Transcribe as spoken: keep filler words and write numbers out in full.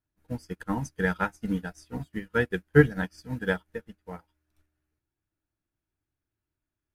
La conséquence de leur assimilation suivrait de peu l'annexion de leur territoire.